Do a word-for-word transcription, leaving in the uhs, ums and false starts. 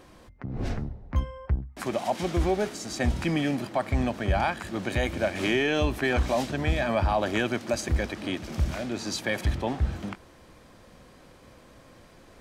Voor de appelen bijvoorbeeld, dat zijn tien miljoen verpakkingen op een jaar. We bereiken daar heel veel klanten mee en we halen heel veel plastic uit de keten. Dus dat is vijftig ton.